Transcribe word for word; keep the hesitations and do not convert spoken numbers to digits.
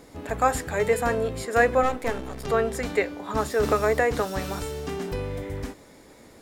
高橋楓さんに取材ボランティアの活動についてお話を伺いたいと思います。